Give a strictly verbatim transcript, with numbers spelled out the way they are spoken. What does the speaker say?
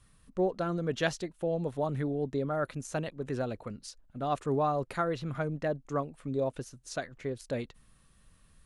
brought down the majestic form of one who awed the American Senate with his eloquence, and after a while carried him home dead drunk from the office of the Secretary of State.